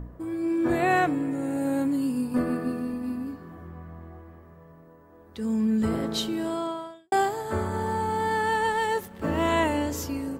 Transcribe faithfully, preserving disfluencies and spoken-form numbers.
Remember me. Don't let your life pass you